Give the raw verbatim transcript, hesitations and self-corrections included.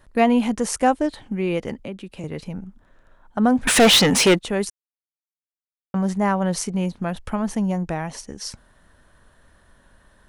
Granny had discovered, reared and educated him. Among professions he had chosen and was now one of Sydney's most promising young barristers.